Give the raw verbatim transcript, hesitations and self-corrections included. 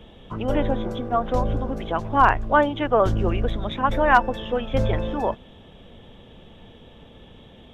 因为列车行进当中速度会比较快，万一这个有一个什么刹车呀，或者说一些减速。